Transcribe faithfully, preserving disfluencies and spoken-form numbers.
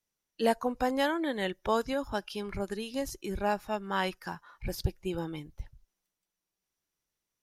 Le acompañaron en el podio Joaquim Rodríguez y Rafa Majka respectivamente.